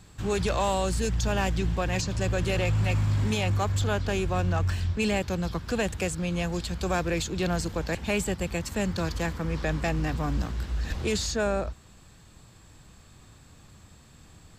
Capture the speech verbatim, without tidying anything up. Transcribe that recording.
hogy az ők családjukban esetleg a gyereknek milyen kapcsolatai vannak, mi lehet annak a következménye, hogyha továbbra is ugyanazokat a helyzeteket fenntartják, amiben benne vannak. És